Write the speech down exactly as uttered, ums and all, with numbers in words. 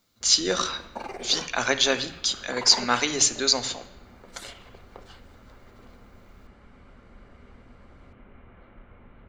Tyr vit à Reykjavik avec son mari et ses deux enfants.